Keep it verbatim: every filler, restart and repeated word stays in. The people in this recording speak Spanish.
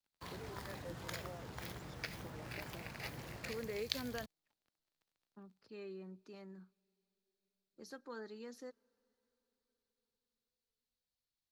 Ok, entiendo. Eso podría ser